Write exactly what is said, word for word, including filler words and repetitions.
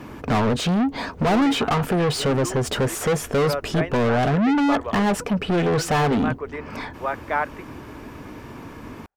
Technology, why don't you offer your services to assist those people that are not as computer savvy?